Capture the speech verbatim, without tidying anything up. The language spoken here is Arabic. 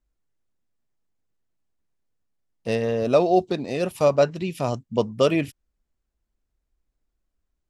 آه، لو اوبن اير فبدري فهتبدري الف...